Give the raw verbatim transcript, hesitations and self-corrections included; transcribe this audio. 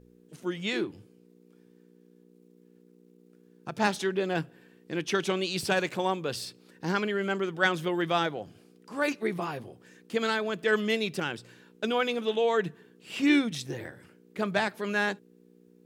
for you. I pastored in a, in a church on the east side of Columbus. And how many remember the Brownsville revival? Great revival. Kim and I went there many times. Anointing of the Lord, huge there. Come back from that.